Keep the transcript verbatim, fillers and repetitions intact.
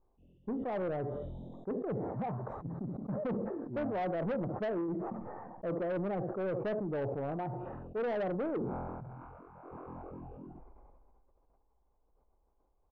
He's probably like, this is sucks. First of all, I got hit in the face. Okay, and then I score a second goal for him. I, what do I got to do?